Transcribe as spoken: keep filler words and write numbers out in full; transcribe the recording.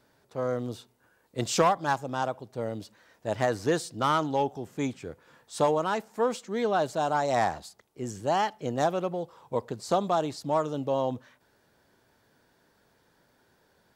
terms, in sharp mathematical terms, that has this non-local feature. So when I first realized that, I asked, is that inevitable, or could somebody smarter than Bohm